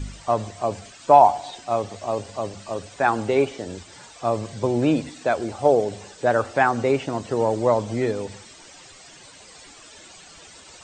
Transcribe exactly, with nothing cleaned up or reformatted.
of, of thoughts, of, of, of, of foundations, of beliefs that we hold that are foundational to our worldview.